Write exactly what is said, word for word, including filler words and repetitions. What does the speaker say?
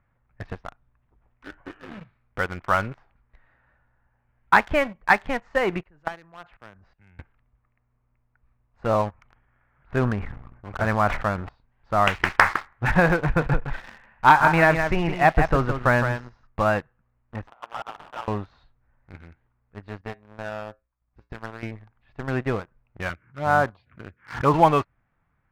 It's just not. Better than Friends? I can't. I can't say because I didn't watch Friends. Mm. So, sue me. Okay. I didn't watch Friends. Sorry, people. I, I mean, I I've, mean, I've seen, seen episodes, episodes of Friends, Friends but it's those. Mm-hmm. It just didn't. Uh, just didn't really. Just didn't really do it. Yeah. Uh, it was one of those